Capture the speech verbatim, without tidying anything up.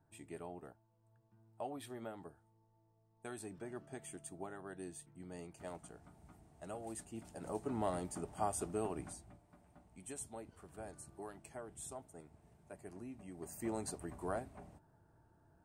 as you get older. Always remember, there is a bigger picture to whatever it is you may encounter, and always keep an open mind to the possibilities. You just might prevent or encourage something that could leave you with feelings of regret